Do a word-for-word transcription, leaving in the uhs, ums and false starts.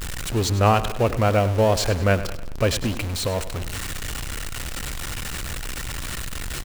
This was not what Madame Voss had meant by speaking softly.